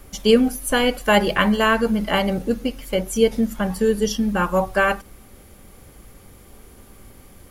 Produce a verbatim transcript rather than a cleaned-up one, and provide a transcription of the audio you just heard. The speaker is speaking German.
Entstehungszeit war die Anlage mit einem üppig verzierten französischen Barockgarten.